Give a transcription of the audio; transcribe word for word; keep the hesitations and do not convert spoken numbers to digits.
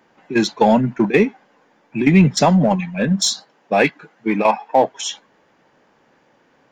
is gone today, leaving some monuments, like Villa Haux.